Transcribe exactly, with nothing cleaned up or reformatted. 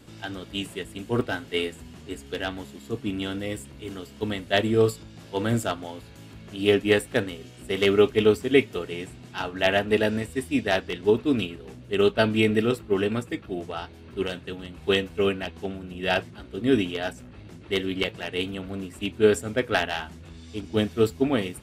a noticias importantes. Esperamos sus opiniones en los comentarios. Comenzamos. Miguel Díaz-Canel celebró que los electores hablaran de la necesidad del voto unido, pero también de los problemas de Cuba durante un encuentro en la comunidad Antonio Díaz del villaclareño municipio de Santa Clara. Encuentros como este